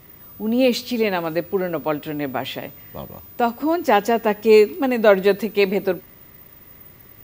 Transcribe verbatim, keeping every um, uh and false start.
উনি এসেছিলেন আমাদের পুরনো পল্টনের বাসায়। তখন চাচা তাকে মানে দরজা থেকে ভেতর